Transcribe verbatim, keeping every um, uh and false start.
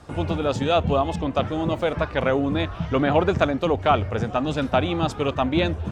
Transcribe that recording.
puntos de la ciudad podamos contar con una oferta que reúne lo mejor del talento local, presentándose en tarimas, pero también